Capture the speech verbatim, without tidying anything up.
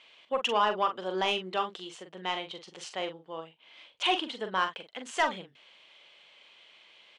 "What do I want with a lame donkey?" said the manager to the stable boy. "Take him to the market and sell him."